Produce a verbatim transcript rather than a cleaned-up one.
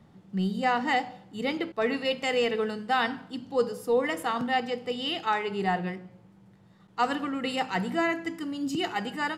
மெய்யாக இரண்டு பழுவேட்டரையர்களும் தான் இப்போது சோழ சாம்ராஜ்யத்தையே ஆளுகிறார்கள். அவர்களுடைய அதிகாரத்துக்கு மிஞ்சிய அதிகாரம்